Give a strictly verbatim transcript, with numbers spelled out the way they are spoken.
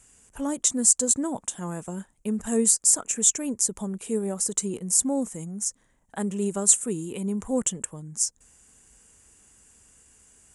Politeness does not, however, impose such restraints upon curiosity in small things and leave us free in important ones.